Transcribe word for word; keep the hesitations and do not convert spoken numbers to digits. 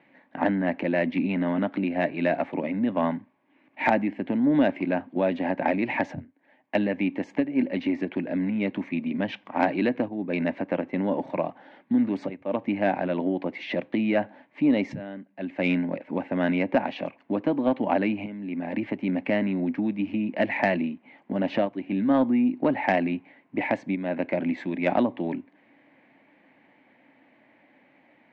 عنا كلاجئين ونقلها إلى أفرع النظام. حادثة مماثلة واجهت علي الحسن الذي تستدعي الأجهزة الأمنية في دمشق عائلته بين فترة وأخرى منذ سيطرتها على الغوطة الشرقية في نيسان ألفين وثمانية عشر، وتضغط عليهم لمعرفة مكان وجوده الحالي ونشاطه الماضي والحالي بحسب ما ذكر لسوريا على طول.